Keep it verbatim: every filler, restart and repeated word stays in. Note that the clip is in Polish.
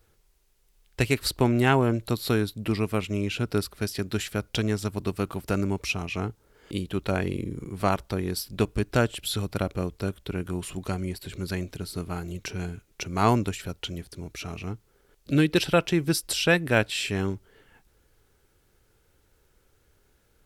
Tak jak wspomniałem, to co jest dużo ważniejsze, to jest kwestia doświadczenia zawodowego w danym obszarze i tutaj warto jest dopytać psychoterapeutę, którego usługami jesteśmy zainteresowani, czy, czy ma on doświadczenie w tym obszarze. No i też raczej wystrzegać się